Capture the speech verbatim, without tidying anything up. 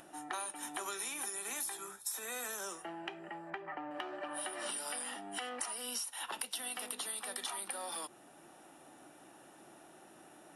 I don't believe that it's true till your taste. I could drink, I could drink, I could drink, oh.